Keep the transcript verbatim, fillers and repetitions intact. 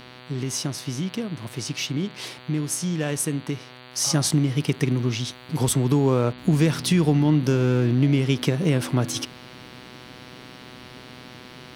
les sciences physiques, en physique-chimie, mais aussi la S N T, sciences numériques et technologies. Grosso modo, euh, ouverture au monde numérique et informatique.